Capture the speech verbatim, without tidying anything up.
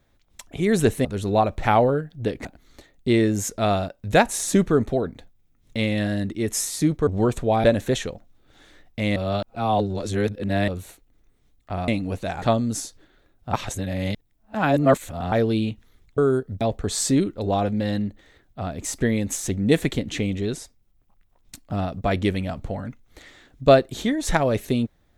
here's the thing. There's a lot of power that is, uh, that's super important, and it's super worthwhile, beneficial. And uh, I'll of uh, with that comes uh, highly bell pursuit. A lot of men uh, experience significant changes uh, by giving up porn. But here's how I think